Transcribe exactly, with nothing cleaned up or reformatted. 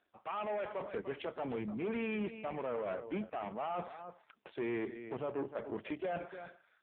A pánové, chlapci, děvčata, moji milí samurajové, vítám vás při pořadu Tak určitě.